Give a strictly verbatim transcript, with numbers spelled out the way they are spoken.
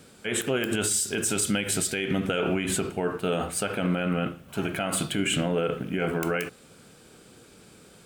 Basically, it just it just makes a statement that we support the Second Amendment to the Constitution, that you have a right